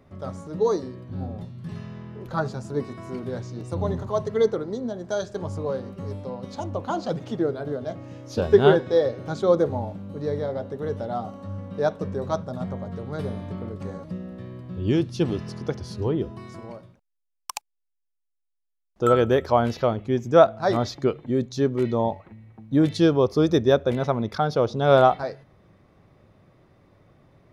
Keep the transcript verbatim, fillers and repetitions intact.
だからすごいもう感謝すべきツールやし、そこに関わってくれてるみんなに対してもすごい、えっと、ちゃんと感謝できるようになるよね。知ってくれて多少でも売り上げ上がってくれたらやっとってよかったなとかって思えるようになってくるけん YouTube 作った人すごいよ。すごい。というわけで川西川の休日では楽しく、はい、YouTube の YouTube を通じて出会った皆様に感謝をしながら、はい